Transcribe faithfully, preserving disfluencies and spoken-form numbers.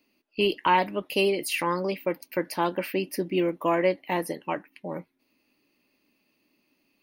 He advocated strongly for photography to be regarded as an art form.